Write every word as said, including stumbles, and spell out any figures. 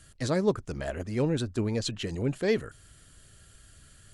As I look at the matter, the owners are doing us a genuine favor.